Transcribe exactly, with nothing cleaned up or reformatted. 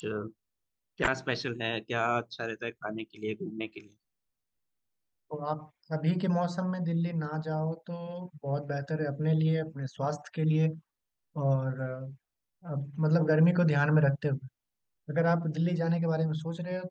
क्या स्पेशल है, क्या अच्छा रहता है खाने के लिए, घूमने के लिए? तो आप अभी के मौसम में दिल्ली ना जाओ तो बहुत बेहतर है अपने लिए, अपने स्वास्थ्य के लिए। और अ, अब मतलब गर्मी को ध्यान में रखते हुए अगर आप दिल्ली जाने के बारे में सोच रहे हो